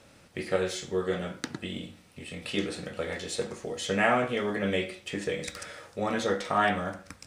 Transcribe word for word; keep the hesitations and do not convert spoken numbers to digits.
because we're going to be using keyless image like I just said before. So now in here we're going to make two things. One is our timer,